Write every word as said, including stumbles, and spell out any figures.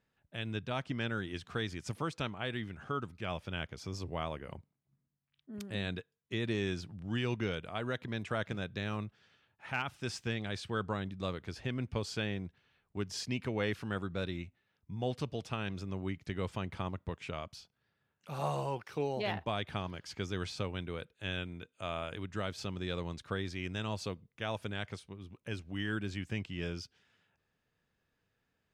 And the documentary is crazy. It's the first time I'd even heard of Galifianakis, so this is a while ago. Mm-hmm. And it is real good. I recommend tracking that down. Half this thing, I swear, Brian, you'd love it, because him and Posehn would sneak away from everybody multiple times in the week to go find comic book shops. Oh, cool. Yeah. And buy comics because they were so into it. And uh, it would drive some of the other ones crazy. And then also Galifianakis was as weird as you think he is.